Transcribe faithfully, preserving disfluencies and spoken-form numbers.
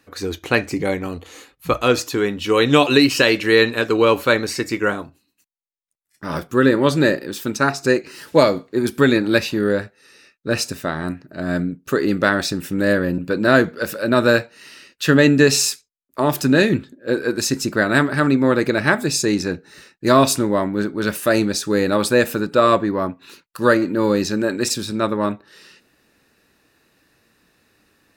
because there was plenty going on for us to enjoy, not least Adrian at the world famous City Ground. Oh, it was brilliant, wasn't it? It was fantastic. Well, it was brilliant unless you were a Leicester fan. Um, pretty embarrassing from their end. But no, another tremendous afternoon at, at the City Ground. How, how many more are they going to have this season? The Arsenal one was was a famous win. I was there for the Derby one. Great noise. And then this was another one.